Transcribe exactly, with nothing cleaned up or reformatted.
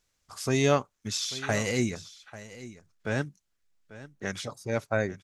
شخصيه مش حقيقيه، فاهم؟ يعني شخصيه في حاجه.